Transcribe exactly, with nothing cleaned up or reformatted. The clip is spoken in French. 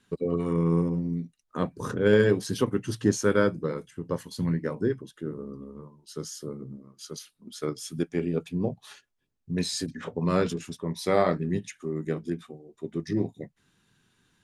Hem, après, c'est sûr que tout ce qui est salade, bah, tu peux pas forcément les garder parce que euh, ça se ça se ça se dépérit rapidement. Mais si c'est du fromage, des choses comme ça, à la limite, tu peux garder pour pour d'autres jours, quoi.